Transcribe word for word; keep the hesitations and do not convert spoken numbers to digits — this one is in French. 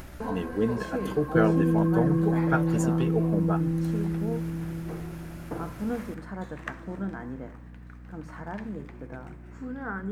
Mais Wind a trop peur des fantômes pour participer au combat. 아, 구는 지금 사라졌다. 구는 아니래. 그럼 사라는 얘기거든. 구는 아니.